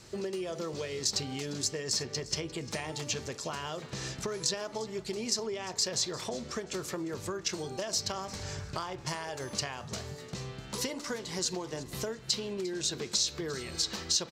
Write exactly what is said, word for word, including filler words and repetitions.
Many other ways to use this and to take advantage of the cloud. For example, you can easily access your home printer from your virtual desktop, iPad, or tablet. ThinPrint has more than thirteen years of experience